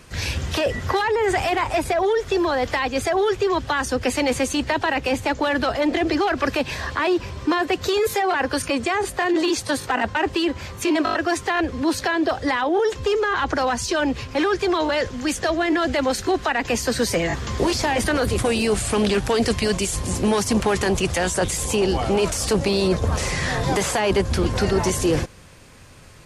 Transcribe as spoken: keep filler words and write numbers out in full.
¿Qué, ¿Cuál es, era ese último detalle, ese último paso que se necesita para que este acuerdo entre en vigor? Porque hay más de quince barcos que ya están listos para partir, sin embargo están buscando la última aprobación, el último visto bueno de Moscú para que esto suceda. Which are, esto nos dice. For you, from your point of view, these most important details that still needs to be decided to, to do this deal?